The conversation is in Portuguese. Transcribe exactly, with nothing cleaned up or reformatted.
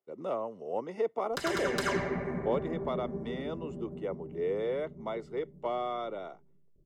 Não, o homem repara também. Pode reparar menos do que a mulher, mas repara.